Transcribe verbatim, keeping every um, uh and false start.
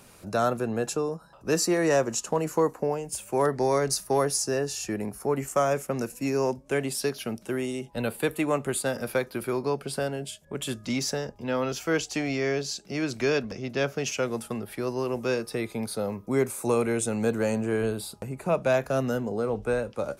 Donovan Mitchell. This year he averaged twenty-four points, four boards, four assists, shooting forty-five from the field, thirty-six from three, and a fifty-one percent effective field goal percentage, which is decent. You know, in his first two years, he was good, but he definitely struggled from the field a little bit, taking some weird floaters and mid-rangers. He cut back on them a little bit, but